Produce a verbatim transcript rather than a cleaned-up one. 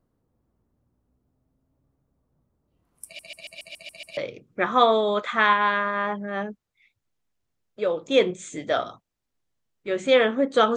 对，然后它有电池的，有些人会装